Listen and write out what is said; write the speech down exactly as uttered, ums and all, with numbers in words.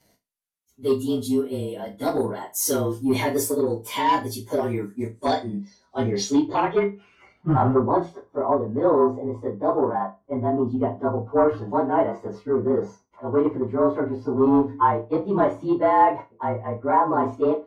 they deemed you a, a double rat. So you had this little tab that you put on your, your button on your sleeve pocket mm-hmm. uh, for lunch for all the meals, and it said double rat, and that means you got double portions. One night I said, screw this. I waited for the drill instructors to leave. I emptied my sea bag. I, I grabbed my stand,